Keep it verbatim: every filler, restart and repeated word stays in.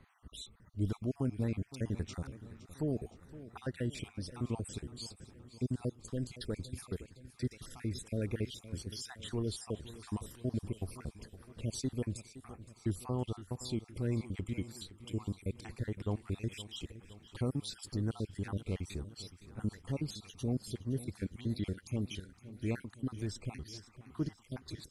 with a woman named Tegnatra for allegations and lawsuits. In late twenty twenty-three, Diddy faced allegations of sexual assault from a former girlfriend, Cassie Ventura, who filed a lawsuit claiming abuse during a decade-long relationship. Combs has denied the allegations, and the case has drawn significant media attention. The outcome of this case could impact its